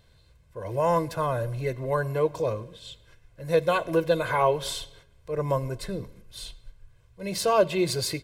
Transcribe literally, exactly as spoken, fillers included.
For a long time he had worn no clothes and had not lived in a house but among the tombs. When he saw Jesus, he